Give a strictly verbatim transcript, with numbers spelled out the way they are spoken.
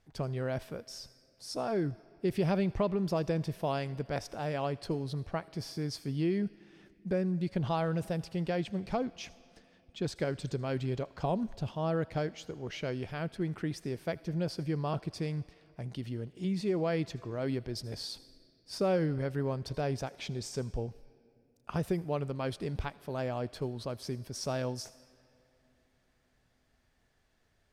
on your efforts. So, if you're having problems identifying the best A I tools and practices for you, then you can hire an authentic engagement coach. Just go to demodia dot com to hire a coach that will show you how to increase the effectiveness of your marketing and give you an easier way to grow your business. So everyone, today's action is simple. I think one of the most impactful A I tools I've seen for sales